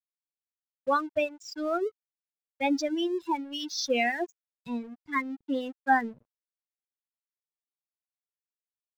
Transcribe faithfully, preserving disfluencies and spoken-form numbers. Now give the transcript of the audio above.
Wong Peng-sun, Benjamin Henry Sheares, and Tan Pae-fun.